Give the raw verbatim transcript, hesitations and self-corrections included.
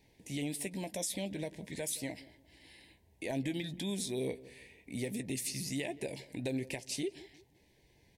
Il y a une segmentation de la population. Et en deux mille douze, euh, il y avait des fusillades dans le quartier.